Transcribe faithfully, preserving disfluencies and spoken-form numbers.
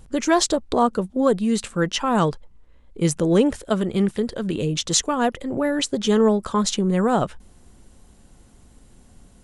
The dressed-up block of wood used for a child is the length of an infant of the age described and wears the general costume thereof.